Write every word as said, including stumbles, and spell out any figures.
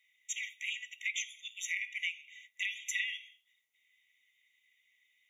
sort of painted the picture of what was happening there too.